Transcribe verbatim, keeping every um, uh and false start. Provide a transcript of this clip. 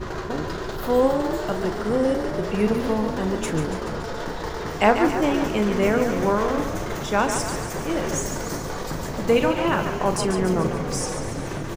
full of the good, the beautiful, and the true. Everything in their world just is. They don't have ulterior motives.